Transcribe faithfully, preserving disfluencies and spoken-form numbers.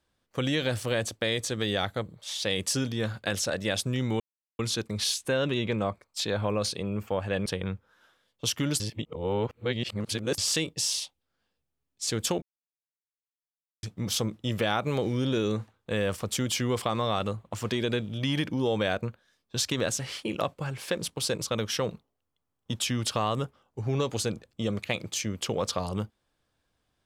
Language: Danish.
For lige at referere tilbage til, hvad Jakob sagde tidligere, altså at jeres nye målsætning stadig ikke er nok til at holde os inden for halvanden talen, så skyldes det, at vi åh, ses C O to, som i verden må udlede øh, fra tyve tyve og fremadrettet, og fordeler det lige lidt ud over verden, så skal vi altså helt op på halvfems procent reduktion i tyve tredive og hundrede procent i omkring tyve toogtredive.